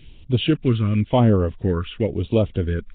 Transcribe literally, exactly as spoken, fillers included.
The ship was on fire, of course, what was left of it,